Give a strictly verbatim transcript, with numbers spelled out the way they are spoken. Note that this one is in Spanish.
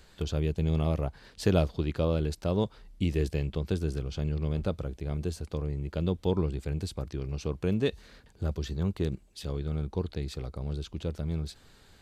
Entonces había tenido Navarra, se la adjudicaba del Estado y desde entonces, desde los años noventa, prácticamente se está reivindicando por los diferentes partidos. Nos sorprende la posición que se ha oído en el corte y se lo acabamos de escuchar también